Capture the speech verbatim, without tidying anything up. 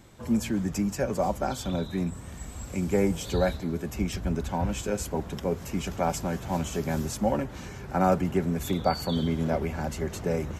Working through the details of that, and I've been engaged directly with the Taoiseach and the Taoiseach. Spoke to both Taoiseach last night, Taoiseach again this morning, and I'll be giving the feedback from the meeting that we had here today.